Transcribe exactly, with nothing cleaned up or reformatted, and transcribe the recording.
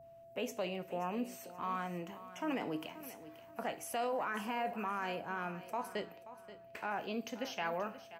baseball uniforms on tournament weekends. Okay, so I have my um, faucet uh, into the shower.